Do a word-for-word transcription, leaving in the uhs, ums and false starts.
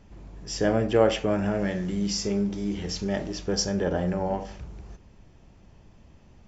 Samuel George Bonham and Lee Seng Gee has Met This Person that I know of